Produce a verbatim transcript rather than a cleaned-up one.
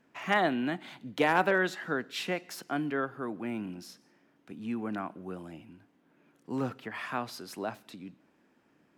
hen gathers her chicks under her wings, but you were not willing. Look, your house is left to you